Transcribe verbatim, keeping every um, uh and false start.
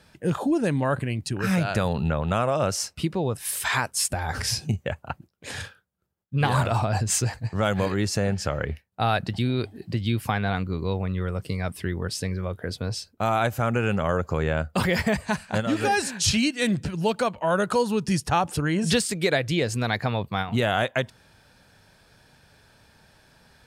Who are they marketing to with I that? don't know. Not us. People with fat stacks. Yeah. Not yeah. us. Ryan, what were you saying? Sorry. Uh, did you did you find that on Google when you were looking up three worst things about Christmas? Uh, I found it in an article, yeah. Okay. And you guys cheat and look up articles with these top threes? Just to get ideas, and then I come up with my own. Yeah, I... I